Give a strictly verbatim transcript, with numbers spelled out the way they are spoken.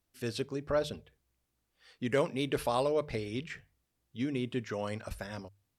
physically present. You don't need to follow a page. You need to join a family.